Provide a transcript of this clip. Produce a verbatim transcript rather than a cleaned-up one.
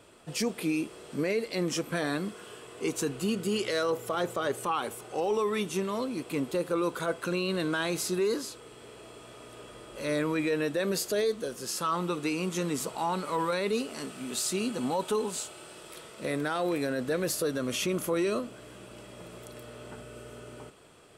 Juki, made in Japan. It's a D D L five five five, all original. You can take a look how clean and nice it is. And we're going to demonstrate that the sound of the engine is on already, and you see the motors. And now we're going to demonstrate the machine for you.